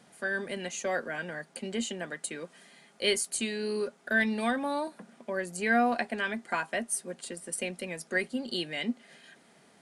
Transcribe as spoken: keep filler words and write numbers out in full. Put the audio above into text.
firm in the short run, or condition number two, is to earn normal or zero economic profits, which is the same thing as breaking even,